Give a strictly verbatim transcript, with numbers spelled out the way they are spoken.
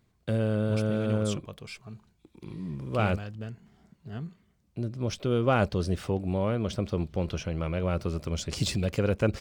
Most még a nyolc csapatos van. Kiemeltben, nem? Most változni fog majd, most nem tudom pontosan, hogy már megváltozott, most egy kicsit megkeveredtem.